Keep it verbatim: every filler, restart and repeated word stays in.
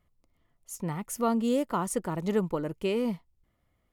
Snacks வாங்கியே காசு கரைஞ்சிடும் போல இருக்கே.